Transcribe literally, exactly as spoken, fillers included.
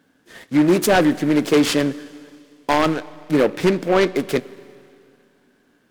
You need to have your communication on, you know, pinpoint. It can